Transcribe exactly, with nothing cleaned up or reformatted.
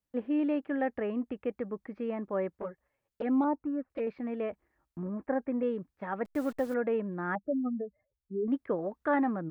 ഡൽഹിയിലേക്കുള്ള train ticket book ചെയ്യാൻ പോയപ്പോൾ M R T S സ്റ്റേഷനിലെ മൂത്രത്തിന്റെയും ചവറ്റുകുട്ടകളുടെയും നാറ്റം കൊണ്ട് എനിക്ക് ഓക്കാനം വന്നു.